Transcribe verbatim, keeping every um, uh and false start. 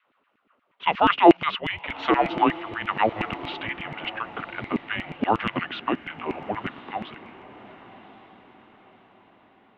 So first out this week, it sounds like the redevelopment of the Stadium District could end up being larger than expected. Uh, what are they proposing?